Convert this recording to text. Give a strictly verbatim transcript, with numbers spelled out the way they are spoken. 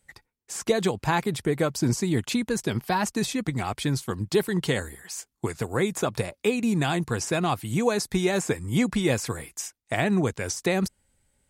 Schedule package pickups and see your cheapest and fastest shipping options from different carriers, with rates up to eighty-nine percent off U S P S and U P S rates. And with the Stamps...